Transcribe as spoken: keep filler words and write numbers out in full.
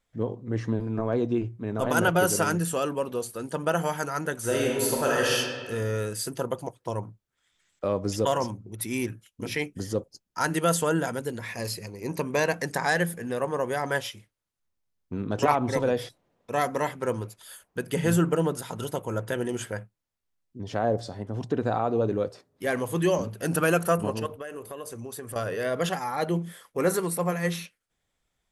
ب- مش من النوعيه دي، من طب النوعيه انا المركزه بس عندي لان. سؤال برضه يا اسطى، انت امبارح واحد عندك زي مصطفى العش، آه، سنتر باك محترم، اه بالظبط. محترم وتقيل ماشي. بالظبط. عندي بقى سؤال لعماد النحاس، يعني انت امبارح انت عارف ان رامي ربيعه ماشي، ما راح تلعب مصطفى العش. بيراميدز، راح راح بيراميدز، بتجهزه البيراميدز حضرتك ولا بتعمل ايه؟ مش فاهم. مش عارف صحيح، المفروض تقعدوا بقى دلوقتي. يعني المفروض يقعد، انت باقي لك ثلاث ماتشات المفروض. باين وتخلص الموسم، فيا باشا قعده ونزل مصطفى العش.